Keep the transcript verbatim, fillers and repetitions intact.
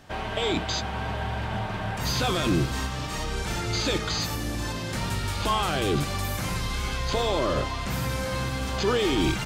eight, seven, six, five, four, three,